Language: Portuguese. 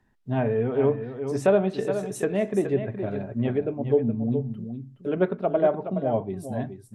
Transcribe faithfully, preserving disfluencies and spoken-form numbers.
Não, eu, eu, eu, sinceramente, você nem acredita, cara. Minha vida mudou muito. Eu lembro que eu trabalhava com móveis, né?